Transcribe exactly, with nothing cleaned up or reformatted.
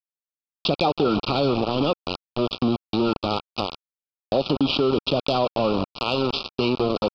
Check out their entire lineup at horse move gear dot com. Also be sure to check out our entire stable of